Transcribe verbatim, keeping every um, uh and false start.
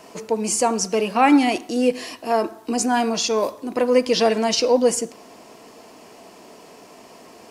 по місцям зберігання. І ми знаємо, що, на превеликий жаль, в нашій області